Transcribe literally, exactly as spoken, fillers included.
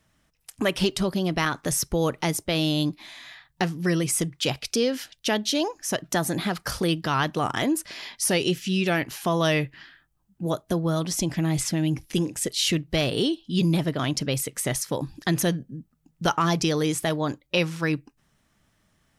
they keep talking about the sport as being a really subjective judging, so it doesn't have clear guidelines. So if you don't follow what the world of synchronized swimming thinks it should be, you're never going to be successful. And so the ideal is they want every